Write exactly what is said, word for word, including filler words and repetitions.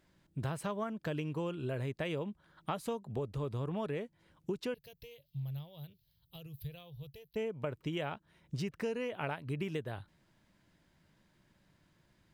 ᱫᱷᱟᱥᱟᱣᱟᱱ ᱠᱚᱞᱤᱝᱜᱚ ᱞᱟᱹᱲᱦᱟᱹᱭ ᱛᱟᱭᱚᱢ ᱚᱥᱳᱠ ᱵᱳᱣᱫᱽᱫᱷᱚ ᱫᱷᱚᱨᱢᱚ ᱨᱮ ᱩᱪᱟᱹᱲ ᱠᱟᱛᱮ ᱢᱟᱱᱣᱟᱱ ᱟᱹᱨᱩᱯᱷᱮᱨᱟᱣ ᱦᱚᱛᱮᱛᱮ ᱵᱟᱹᱲᱛᱤᱭᱟᱜ ᱡᱤᱛᱠᱟᱹᱨᱮ ᱟᱲᱟᱜ ᱜᱤᱰᱤ ᱞᱮᱫᱼᱟ ᱾